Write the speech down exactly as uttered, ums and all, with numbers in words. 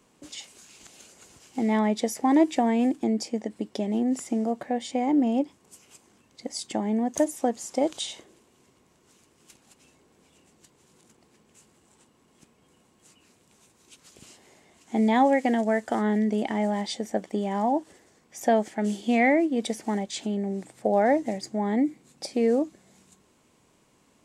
And now I just want to join into the beginning single crochet I made. Just join with a slip stitch. And now we're going to work on the eyelashes of the owl. So from here, you just want to chain four. There's one, two,